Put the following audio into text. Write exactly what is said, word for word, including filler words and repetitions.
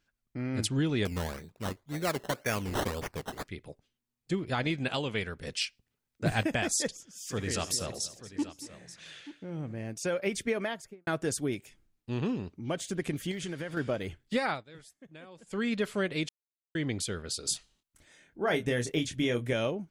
Mm. It's really annoying. Like, you got to cut down these sales pitches, people. Do I need an elevator pitch at best for these upsells? For these upsells. Oh man! So H B O Max came out this week, mm-hmm. much to the confusion of everybody. Yeah, there's now three different H B O streaming services. Right. There's H B O Go,